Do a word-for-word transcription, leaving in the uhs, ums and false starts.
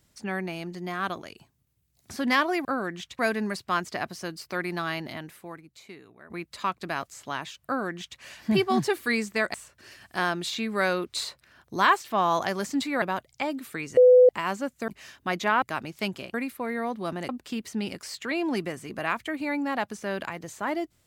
listener named Natalie. So Natalie Urged wrote in response to episodes thirty-nine and forty-two, where we talked about slash urged people to freeze their eggs. Um, she wrote, last fall, I listened to your about egg freezing. As a third, my job got me thinking. thirty-four-year-old woman, it keeps me extremely busy, but after hearing that episode, I decided